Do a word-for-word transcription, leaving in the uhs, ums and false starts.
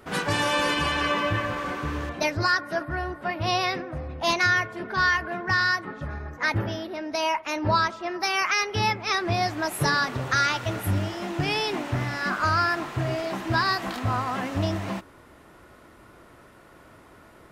There's lots of room for him in our two-car garage. I'd feed him there and wash him there and give him his massage. I can see me now on Christmas morning.